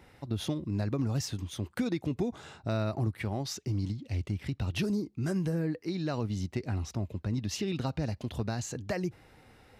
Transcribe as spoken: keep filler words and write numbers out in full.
de son album. Le reste, ce ne sont que des compos. Euh, en l'occurrence, Emily a été écrit par Johnny Mandel et il l'a revisité à l'instant en compagnie de Cyril Drappé à la contrebasse, d'Alexandre